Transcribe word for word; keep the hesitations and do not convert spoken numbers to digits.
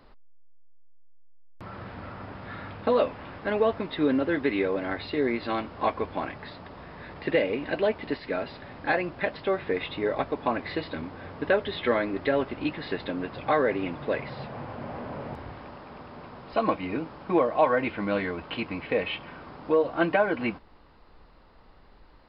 Hello, and welcome to another video in our series on aquaponics. Today, I'd like to discuss adding pet store fish to your aquaponics system without destroying the delicate ecosystem that's already in place. Some of you, who are already familiar with keeping fish, will undoubtedly